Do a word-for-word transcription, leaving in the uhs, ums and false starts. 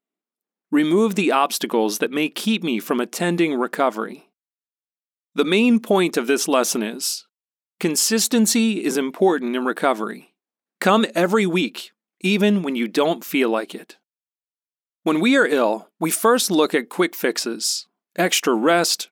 Remove the obstacles that may keep me from attending recovery. The main point of this lesson is, consistency is important in recovery. Come every week, even when you don't feel like it. When we are ill, we first look at quick fixes, extra rest,